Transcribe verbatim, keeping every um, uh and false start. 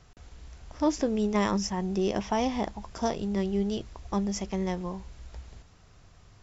close to midnight on Sunday a fire had occurred in a unit on the second level